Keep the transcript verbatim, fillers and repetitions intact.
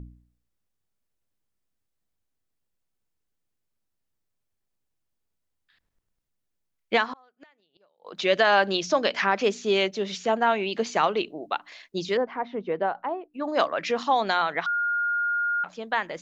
然后，那你有觉得你送给他这些，就是相当于一个小礼物吧？你觉得他是觉得，哎，拥有了之后呢，然后两天半的